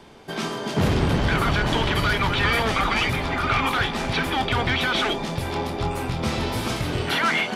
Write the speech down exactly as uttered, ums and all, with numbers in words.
中戦闘機部隊の機影を確認。ガン部隊、戦闘機を撃破しろ。